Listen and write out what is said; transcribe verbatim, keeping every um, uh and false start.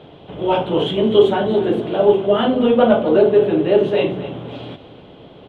cuatrocientos años de esclavos, ¿cuándo iban a poder defenderse?